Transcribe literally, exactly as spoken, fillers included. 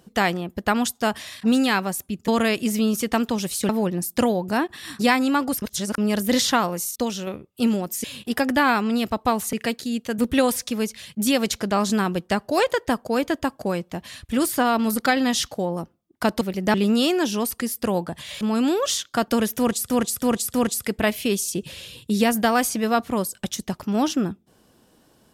питание, потому что меня воспитывала, извините, там тоже все довольно строго. Я не могу сказать, что мне разрешалось тоже эмоции. И когда мне попался какие-то выплескивать, девочка должна быть такой-то, такой-то, такой-то, плюс а, музыкальная школа, которые, да, линейно, жестко и строго. Мой муж, который с творческой, творческой, творческой, творческой профессией, и я задала себе вопрос, а что, так можно?